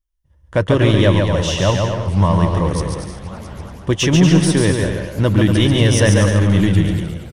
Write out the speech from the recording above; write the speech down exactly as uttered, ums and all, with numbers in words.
которые я воплощал в малой прозе. Почему же все это наблюдение за мертвыми людьми?